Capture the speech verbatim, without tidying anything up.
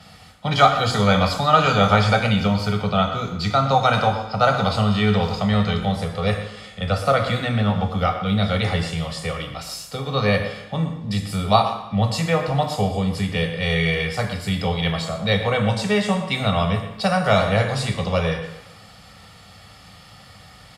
こんにちは、よしでございます。このラジオでは会社だけに依存することなく、時間とお金と働く場所の自由度を高めようというコンセプトで、脱サラきゅうねんめの僕がど田舎より配信をしております。ということで、本日はモチベを保つ方法について、えー、さっきツイートを入れました。で、これモチベーションっていうのはめっちゃなんかややこしい言葉で、